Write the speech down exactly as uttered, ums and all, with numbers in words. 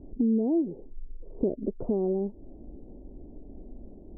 "No," said the caller.